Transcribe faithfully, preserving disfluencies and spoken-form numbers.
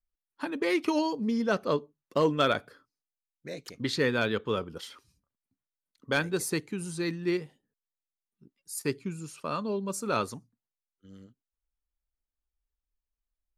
Hani belki o milat al, alınarak belki bir şeyler yapılabilir. Ben belki. de sekiz yüz elli sekiz yüz falan olması lazım. Hı.